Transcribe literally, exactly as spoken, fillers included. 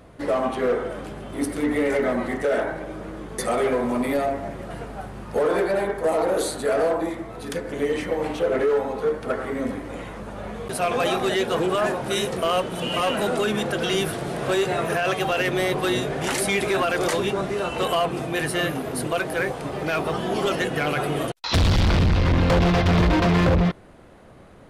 काम च इस तरीके ने काम किया सारे लोग मनिया और ये कहने प्रोग्रेस ज़्यादा होती जिथे क्लेश हो झगड़े हो उसे तरक्की नहीं होती। किसान भाइयों को ये कहूँगा कि आप आपको कोई भी तकलीफ कोई हेल के बारे में कोई सीड के बारे में होगी तो आप मेरे से संपर्क करें, मैं आपका पूरा ध्यान रखूँगा।